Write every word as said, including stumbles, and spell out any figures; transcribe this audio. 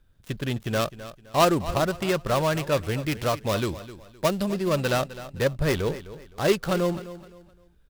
చిత్రించిన ఆరు భారతీయ ప్రామాణిక వెండి డ్రాక్మాలు పంతొమ్మిది వందల డెబ్బైలో ఐ ఖనౌమ్